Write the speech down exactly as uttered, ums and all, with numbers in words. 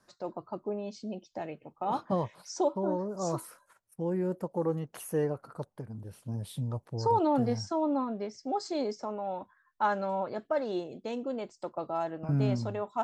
人が確認しに来たりとか、あ、そう、そう、あ、そそういうところに規制がかかってるんですね、シンガポールそうなんです、って。そうなんです。もし、その、あの、やっぱりデング熱とかがあるので、それうん、を発